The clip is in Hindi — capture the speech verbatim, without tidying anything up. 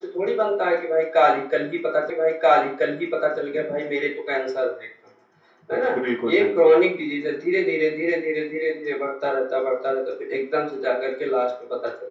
थोड़ी बनता है कि भाई काल कल ही पता चल भाई काल कल ही पता चल गया भाई मेरे तो कैंसर है, है ना। ये क्रॉनिक डिजीज है, धीरे धीरे धीरे धीरे धीरे धीरे बढ़ता रहता बढ़ता रहता फिर एकदम से जाकर के लास्ट में पता चलता है।